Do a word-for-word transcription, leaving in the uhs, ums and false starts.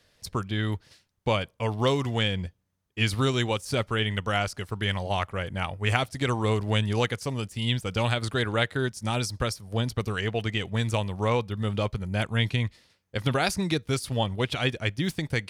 It's Purdue, but a road win is really what's separating Nebraska from being a lock right now. We have to get a road win. You look at some of the teams that don't have as great records, not as impressive wins, but they're able to get wins on the road. They're moved up in the net ranking. If Nebraska can get this one, which I, I do think they